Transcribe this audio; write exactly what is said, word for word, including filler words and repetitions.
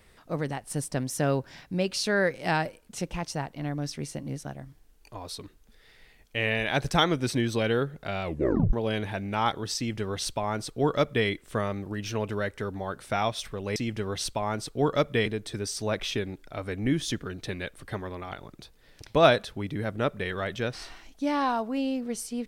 over that system. So make sure uh, to catch that in our most recent newsletter. Awesome. And at the time of this newsletter, uh, Berlin had not received a response or update from Regional Director Mark Faust related received a response or updated to the selection of a new superintendent for Cumberland Island. But we do have an update, right, Jess? Yeah, we received